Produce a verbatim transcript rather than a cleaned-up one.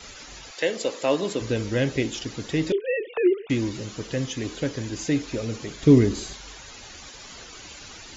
Tens of thousands of them rampage to potato fields and potentially threaten the safety of Olympic tourists.